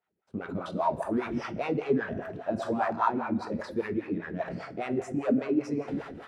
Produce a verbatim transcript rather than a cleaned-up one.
And it's the amazing